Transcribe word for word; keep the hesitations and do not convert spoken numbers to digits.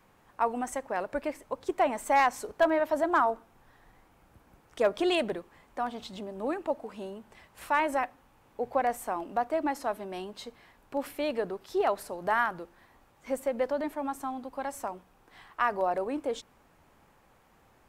alguma sequela. Porque o que está em excesso também vai fazer mal, que é o equilíbrio. Então, a gente diminui um pouco o rim, faz a, o coração bater mais suavemente, para o fígado, que é o soldado, receber toda a informação do coração. Agora, o intestino